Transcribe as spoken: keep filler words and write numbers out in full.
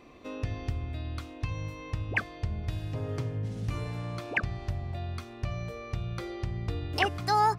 えっと